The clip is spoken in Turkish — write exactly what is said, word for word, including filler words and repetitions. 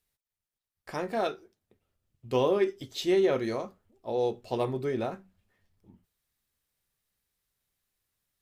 Kanka dağı ikiye yarıyor o palamuduyla.